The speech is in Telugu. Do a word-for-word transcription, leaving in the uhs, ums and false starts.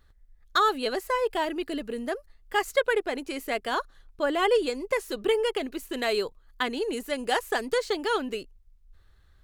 ఆ వ్యవసాయ కార్మికుల బృందం కష్టపడి పనిచేసాక పొలాలు ఎంత శుభ్రంగా కనిపిస్తున్నాయో అని నిజంగా సంతోషంగా ఉంది.